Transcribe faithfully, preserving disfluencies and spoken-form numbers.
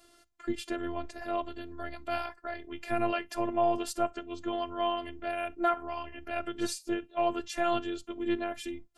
preached everyone to hell but didn't bring them back, right? We kind of like told them all the stuff that was going wrong and bad, not wrong and bad, but just the, all the challenges, but we didn't actually